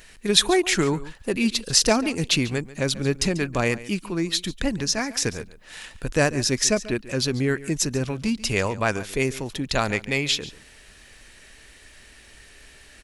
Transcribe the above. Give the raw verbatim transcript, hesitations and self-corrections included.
It is quite true that each astounding achievement has been attended by an equally stupendous accident, but that is accepted as a mere incidental detail by the faithful Teutonic nation.